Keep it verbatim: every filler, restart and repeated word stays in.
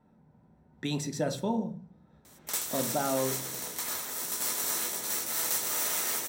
being successful, about